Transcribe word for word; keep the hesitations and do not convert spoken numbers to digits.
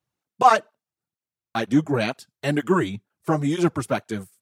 But I do grant and agree from a user perspective,